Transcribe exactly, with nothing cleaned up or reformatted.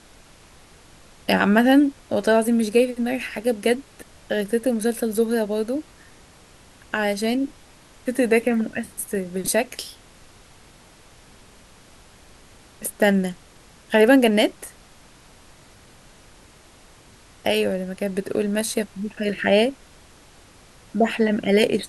يعني عامة والله العظيم مش جاي في دماغي حاجة بجد غير تتر مسلسل زهرة برضه، علشان التتر ده كان مؤثر بشكل. استنى، غالبا جنات. ايوه، لما كانت بتقول ماشية في بحر الحياة، بحلم الاقي